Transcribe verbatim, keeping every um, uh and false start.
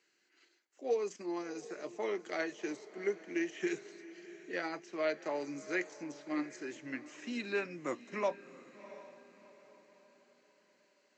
Frohes neues, erfolgreiches, glückliches Jahr zweitausendsechsundzwanzig mit vielen Bekloppten.